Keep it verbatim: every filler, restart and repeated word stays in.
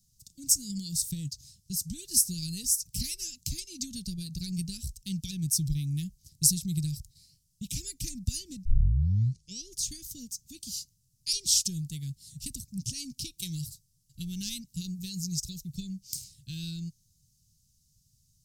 und sind nochmal aufs Feld. Das Blödeste daran ist, keiner, kein Idiot hat dabei dran gedacht, einen Ball mitzubringen, ne? Das habe ich mir gedacht. Wie kann man keinen Ball mit Old Trafford wirklich einstürmen, Digga? Ich hätte doch einen kleinen Kick gemacht. Aber nein, haben, wären sie nicht drauf gekommen. Ähm...